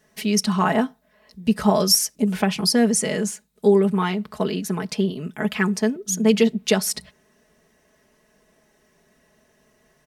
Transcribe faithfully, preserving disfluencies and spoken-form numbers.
refuse to hire because in professional services, all of my colleagues and my team are accountants. And they just, just